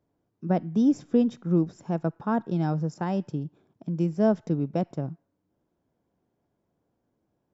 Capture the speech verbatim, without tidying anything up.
But these fringe groups have a part in our society and deserve to be better.